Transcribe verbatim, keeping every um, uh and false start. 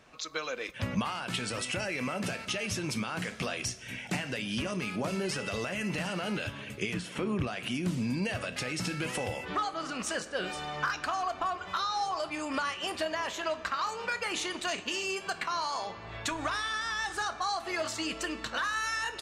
March is Australia Month at Jason's Marketplace, and the yummy wonders of the land down under is food like you've never tasted before. Brothers and sisters, I call upon all of you, my international congregation, to heed the call, to rise up off your seats and climb